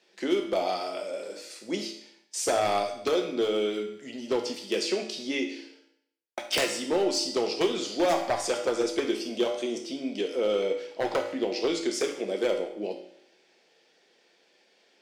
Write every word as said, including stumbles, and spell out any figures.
que, bah, oui, ça donne une identification qui est quasiment aussi dangereuse, voire par certains aspects de fingerprinting euh, encore plus dangereuse que celle qu'on avait avant. Ou en...